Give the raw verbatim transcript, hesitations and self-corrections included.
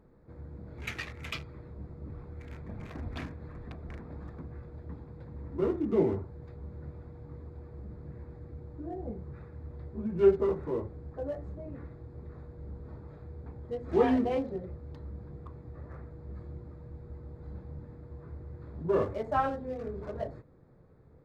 What you doing? What? What you dressed up for? Oh, let's see. This is Aunt Daisy. Bruh. It's all a dream. Let's